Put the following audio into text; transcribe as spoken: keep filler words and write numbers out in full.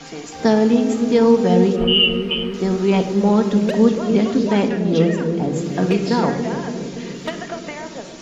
Sterling still very they react more to good than to bad news as a result.